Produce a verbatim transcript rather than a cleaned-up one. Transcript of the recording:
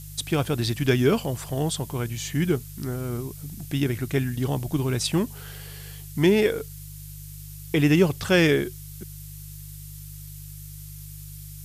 aspire à faire des études ailleurs, en France, en Corée du Sud, euh, pays avec lequel l'Iran a beaucoup de relations. Mais euh, elle est d'ailleurs très